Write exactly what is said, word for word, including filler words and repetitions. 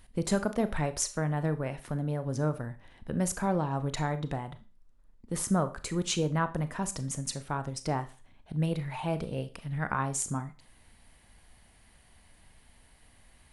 They took up their pipes for another whiff when the meal was over, but Miss Carlyle retired to bed. The smoke, to which she had not been accustomed since her father's death, had made her head ache and her eyes smart.